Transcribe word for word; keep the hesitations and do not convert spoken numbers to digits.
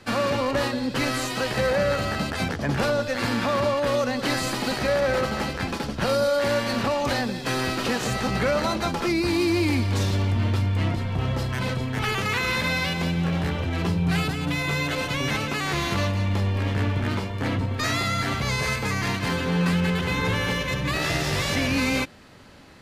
hold and kiss the girl, and hug and hold and kiss the girl, hug and hold and kiss the girl on the beach.